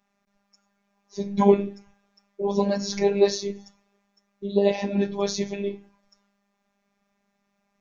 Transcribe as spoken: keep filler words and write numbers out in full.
Teddun, wwḍen ad tesker lasif, yella iḥemmel-d wasif-nni.